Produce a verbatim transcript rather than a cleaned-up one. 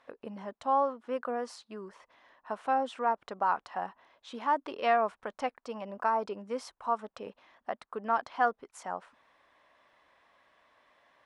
in her tall, vigorous youth, her furs wrapped about her, she had the air of protecting and guiding this poverty that could not help itself.